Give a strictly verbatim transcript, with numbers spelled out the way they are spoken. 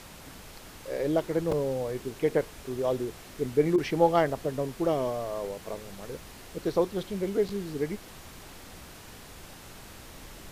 ಎಲ್ಲ ಕಡೆನೂ it will cater to the all the Bengaluru Shivamogga and up and down ಕೂಡ ಪ್ರಾರಂಭ ಮಾಡಿದೆ. ಮತ್ತು south western railways is ready